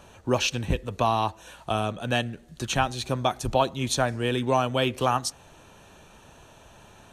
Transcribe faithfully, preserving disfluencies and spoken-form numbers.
rushed and hit the bar. Um, and then the chances come back to bite Newtown, really. Ryan Wade glanced